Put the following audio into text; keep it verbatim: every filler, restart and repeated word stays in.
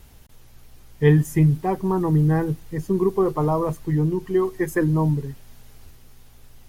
El sintagma nominal es un grupo de palabras cuyo núcleo es el nombre.